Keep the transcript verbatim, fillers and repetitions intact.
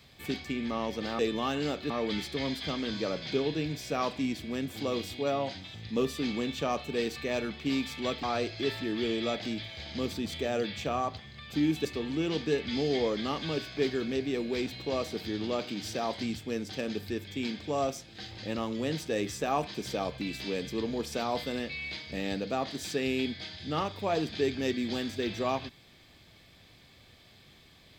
fifteen miles an hour. They lining up when the storm's coming. We've got a building southeast wind flow swell. Mostly wind chop today, scattered peaks. Lucky if you're really lucky. Mostly scattered chop. Tuesday, just a little bit more, not much bigger, maybe a waist plus if you're lucky. Southeast winds ten to fifteen plus. And on Wednesday, south to southeast winds, a little more south in it, and about the same, not quite as big, maybe Wednesday drop.